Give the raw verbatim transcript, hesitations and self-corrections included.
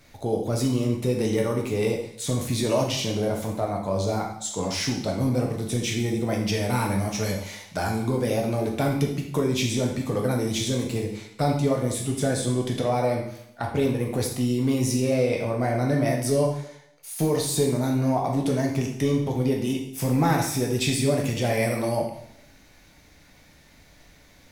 quasi niente degli errori che sono fisiologici nel dover affrontare una cosa sconosciuta, non della protezione civile, dico, ma in generale, no? Cioè dal governo, le tante piccole decisioni, piccole grandi decisioni che tanti organi istituzionali si sono dovuti trovare a prendere in questi mesi e ormai un anno e mezzo, forse non hanno avuto neanche il tempo, come dire, di formarsi la decisione, che già erano